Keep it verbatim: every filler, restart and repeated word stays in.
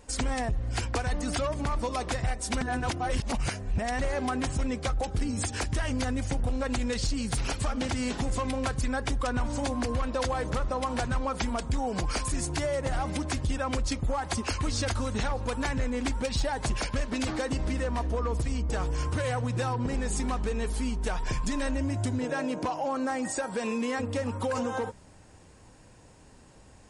Man, but I deserve Marvel like the X-Men and a wife. Nane manifunika ko peace. Time yanifukunga nine sheets. Family kufa munga tinatuka na mfumu. Wonder why brother wanga na mwavi madumu. Siskere avutikira muchikwati. Wish I could help but nane nilipe shati. Maybe nikalipire mapolofita. Prayer without meaning si ma benefita. Dina ni mitu mirani pa oh nine seven. Ni anken konuko